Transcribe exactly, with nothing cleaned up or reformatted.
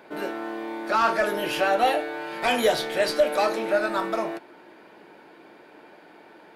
Kakal Nishada, and he has stressed that Kakal has a number of